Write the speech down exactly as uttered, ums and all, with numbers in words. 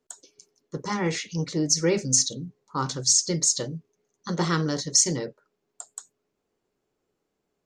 The parish includes Ravenston, part of Snibston, and the hamlet of Sinope.